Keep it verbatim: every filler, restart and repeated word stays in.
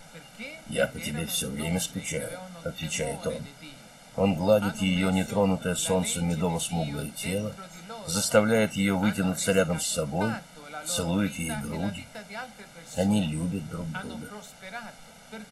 «Я по тебе все время скучаю», — отвечает он. Он гладит ее нетронутое солнцем медово-смуглое тело, заставляет ее вытянуться рядом с собой, целует ей груди. Они любят друг друга.